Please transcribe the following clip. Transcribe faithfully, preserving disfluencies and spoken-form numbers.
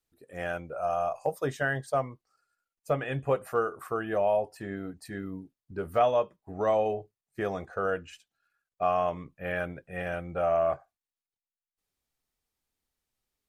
and uh, hopefully sharing some some input for, for you all to to develop, grow, feel encouraged, um, and and uh,